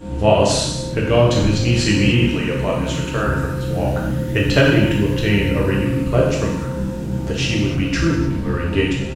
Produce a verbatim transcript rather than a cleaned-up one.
Voss had gone to his niece immediately upon his return from his walk, intending to obtain a renewed pledge from her that she would be true to her engagement.